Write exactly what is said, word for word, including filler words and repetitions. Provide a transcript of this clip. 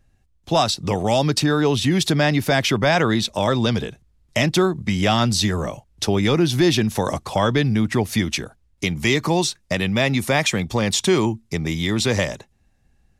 Plus, the raw materials used to manufacture batteries are limited. Enter Beyond Zero, Toyota's vision for a carbon-neutral future. In vehicles and in manufacturing plants, too, in the years ahead.